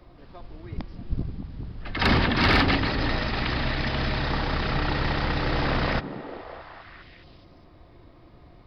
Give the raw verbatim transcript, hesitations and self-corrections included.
in a couple of weeks.